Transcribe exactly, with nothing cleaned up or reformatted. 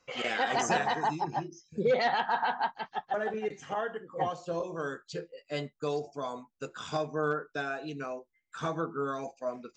Yeah, exactly. Yeah. But I mean, it's hard to cross over to and go from the cover, that, you know, cover girl from the